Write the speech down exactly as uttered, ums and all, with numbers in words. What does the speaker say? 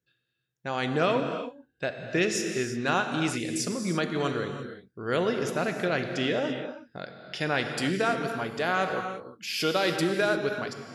Now I know that this is not easy, and some of you might be wondering, really? Is that a good idea? Uh, can I do that with my dad, or should I do that with my